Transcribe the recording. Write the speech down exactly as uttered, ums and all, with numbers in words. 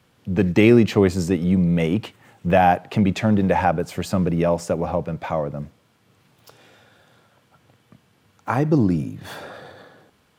the daily choices that you make that can be turned into habits for somebody else that will help empower them? I believe